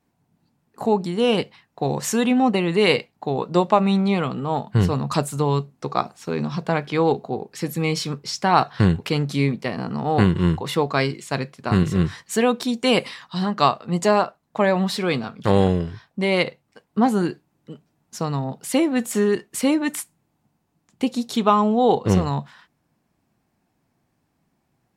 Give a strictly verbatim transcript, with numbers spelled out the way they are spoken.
講義でこう数理モデルでこうドーパミンニューロンのその活動とか、うん、そういうの働きをこう説明 し, した研究みたいなのをこう紹介されてたんですよ、うんうん、それを聞いてあなんかめちゃこれ面白いなみたいな。でまずその生物生物的基盤をその、うん